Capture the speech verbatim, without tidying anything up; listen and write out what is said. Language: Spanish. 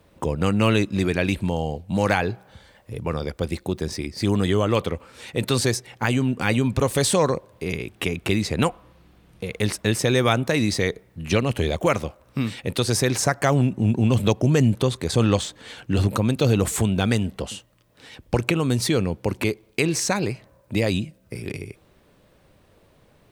no, no liberalismo moral. Eh, bueno, después discuten si, si uno lleva al otro. Entonces, hay un, hay un profesor eh, que, que dice, no, eh, él, él se levanta y dice, yo no estoy de acuerdo. Mm. Entonces, él saca un, un, unos documentos que son los, los documentos de los fundamentos. ¿Por qué lo menciono? Porque él sale de ahí, eh,